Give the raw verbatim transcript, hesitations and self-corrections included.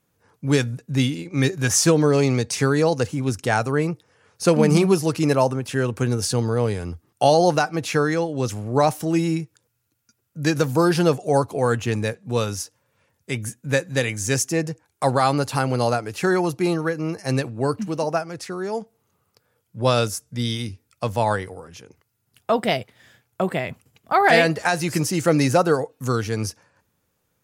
with the the Silmarillion material that he was gathering. So when mm-hmm. he was looking at all the material to put into the Silmarillion, all of that material was roughly the, the version of Orc origin that was ex, that that existed around the time when all that material was being written and that worked with all that material was the Avari origin. Okay. Okay. All right. And as you can see from these other versions,